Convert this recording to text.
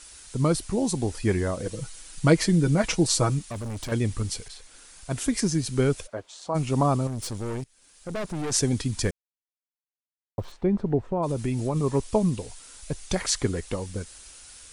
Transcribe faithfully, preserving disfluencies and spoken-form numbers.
The most plausible theory, however, makes him the natural son of an Italian princess, and fixes his birth at San Germano in Savoy about the year seventeen ten. Ostensible father being one Rotondo, a tax collector of that